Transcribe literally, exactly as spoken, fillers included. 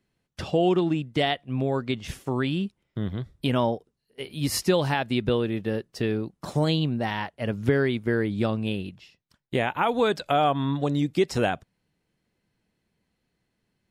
totally debt mortgage free, mm-hmm. you know, you still have the ability to to claim that at a very, very young age. Yeah, I would, um, when you get to that